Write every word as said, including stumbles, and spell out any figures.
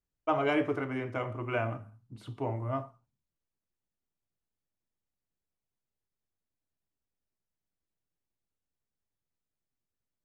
Ma magari potrebbe diventare un problema, suppongo, no?